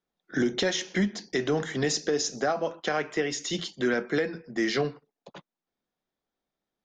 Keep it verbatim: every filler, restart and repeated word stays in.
Le cache-put est donc une espèce d'arbre caractéristique de la plaine des Joncs.